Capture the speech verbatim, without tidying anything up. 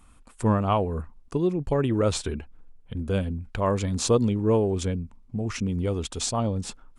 For an hour, the little party rested, and then Tarzan suddenly rose and, motioning the others to silence,